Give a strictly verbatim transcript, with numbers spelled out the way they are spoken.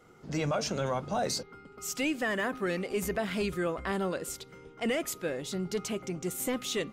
the emotion in the right place. Steve Van Apperen is a behavioural analyst, an expert in detecting deception.